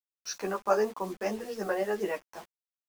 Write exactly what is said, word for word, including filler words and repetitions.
que no poden comprendre's de manera directa.